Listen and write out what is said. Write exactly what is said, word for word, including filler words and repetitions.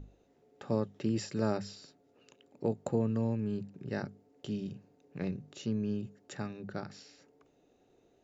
Tortillas Okonomiyaki and Chimichangas